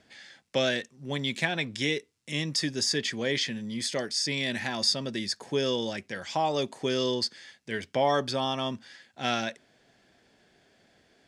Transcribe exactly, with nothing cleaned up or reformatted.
But when you kind of get into the situation and you start seeing how some of these quill, like they're hollow quills, there's barbs on them, uh,